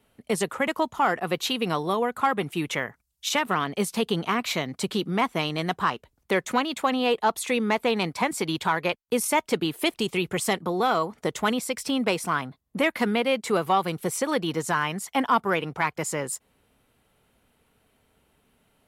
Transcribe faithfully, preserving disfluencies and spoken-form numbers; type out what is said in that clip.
is a critical part of achieving a lower carbon future. Chevron is taking action to keep methane in the pipe. Their twenty twenty-eight upstream methane intensity target is set to be fifty-three percent below the twenty sixteen baseline. They're committed to evolving facility designs and operating practices.